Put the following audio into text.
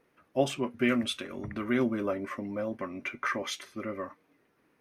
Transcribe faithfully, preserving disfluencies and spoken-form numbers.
Also at Bairnsdale, the railway line from Melbourne to crossed the river.